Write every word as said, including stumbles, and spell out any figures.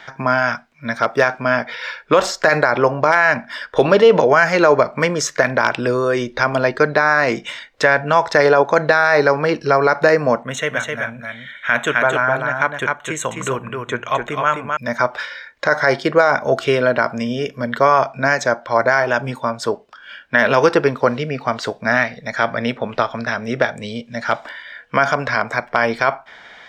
มากนะครับยากมากลดสแตนดาร์ดลงบ้างผมไม่ได้บอกว่าให้เราแบบไม่มีสแตนดาร์ดเลยทำอะไรก็ได้จะนอกใจเราก็ได้เราไม่เรารับได้หมดไม่ใช่แบบนั้นหาจุดบาลานซ์นะครับจุดที่สมดุลจุดออปติมัมนะครับถ้าใครคิดว่าโอเคระดับนี้มันก็น่าจะพอได้แล้วมีความสุขนะเราก็จะเป็นคนที่มีความสุขง่ายนะครับอันนี้ผมตอบคำถามนี้แบบนี้นะครับมาคำถามถัดไปครับ